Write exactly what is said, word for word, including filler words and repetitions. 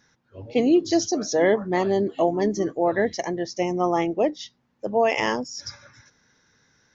“Can you just observe men and omens in order to understand the language?” the boy asked.